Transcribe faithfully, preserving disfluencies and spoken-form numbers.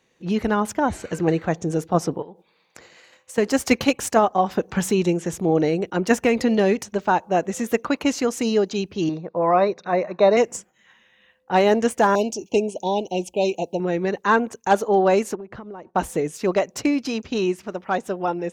you can ask us as many questions as possible. So just to kickstart off at proceedings this morning, I'm just going to note the fact that this is the quickest you'll see your G P, all right? I, I get it. I understand things aren't as great at the moment. And as always, we come like buses. You'll get two G Ps for the price of one this